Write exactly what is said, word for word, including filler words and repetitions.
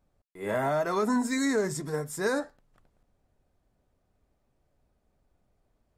Ja, dat was een serieuze pret, hè?